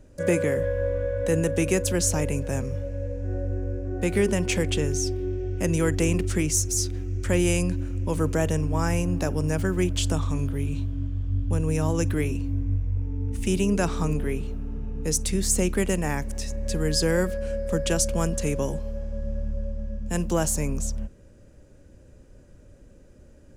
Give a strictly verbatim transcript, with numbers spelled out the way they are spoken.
bigger than the bigots reciting them, bigger than churches and the ordained priests praying over bread and wine that will never reach the hungry, when we all agree feeding the hungry is too sacred an act to reserve for just one table. And blessings